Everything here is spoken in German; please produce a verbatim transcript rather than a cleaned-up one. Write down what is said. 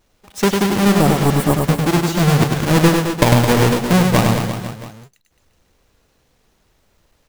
Hauptsächlich in der Landwirtschaft produzieren Getreide, Baumwolle und Wein.